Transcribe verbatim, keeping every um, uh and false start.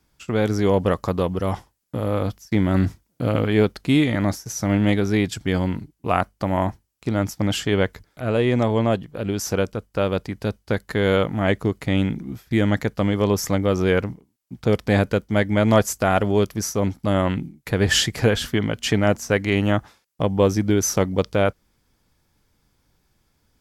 verzió Abracadabra címen jött ki. Én azt hiszem, hogy még az há bé ó-n láttam a kilencvenes évek elején, ahol nagy előszeretettel vetítettek Michael Caine filmeket, ami valószínűleg azért történhetett meg, mert nagy sztár volt, viszont nagyon kevés sikeres filmet csinált szegénye abba az időszakba, tehát